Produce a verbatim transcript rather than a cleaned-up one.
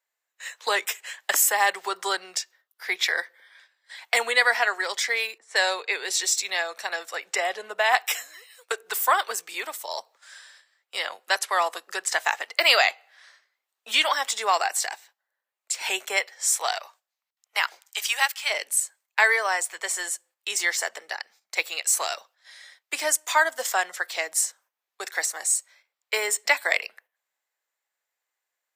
like a sad woodland creature. And we never had a real tree, so it was just, you know, kind of like dead in the back. But the front was beautiful. You know, that's where all the good stuff happened. Anyway, you don't have to do all that stuff. Take it slow. Now, if you have kids, I realize that this is easier said than done, taking it slow. Because part of the fun for kids with Christmas is decorating.